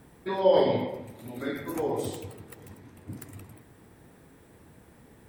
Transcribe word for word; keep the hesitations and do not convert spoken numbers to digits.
Hoy, momento dos.